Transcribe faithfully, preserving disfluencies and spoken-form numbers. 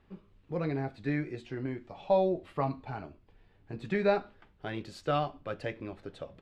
what I'm going to have to do is to remove the whole front panel. And to do that, I need to start by taking off the top.